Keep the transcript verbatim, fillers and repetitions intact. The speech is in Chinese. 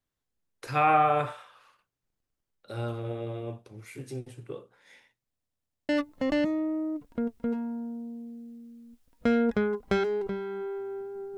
它呃不是金属做的。